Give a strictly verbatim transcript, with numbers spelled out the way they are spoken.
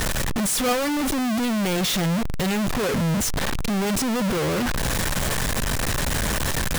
and swelling with indignation and importance, he went to the door.